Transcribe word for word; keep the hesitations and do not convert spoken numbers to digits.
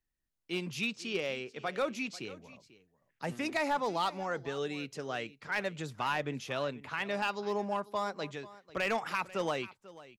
in G T A, if I go G T A World, I think I have a lot more ability to like kind of just vibe and chill and kind of have a little more fun. Like just, but I don't have to like